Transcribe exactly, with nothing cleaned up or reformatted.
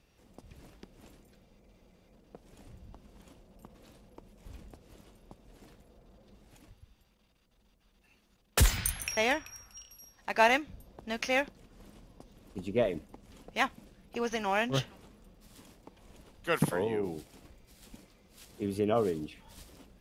There. I got him. Nuclear. Did you get him? Yeah. He was in orange. Good for oh. you. He was in orange?